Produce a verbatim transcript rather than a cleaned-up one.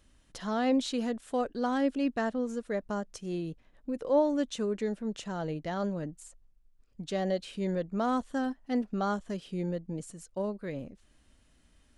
Times she had fought lively battles of repartee with all the children from Charlie downwards. Janet humoured Martha, and Martha humoured Missus Orgreave.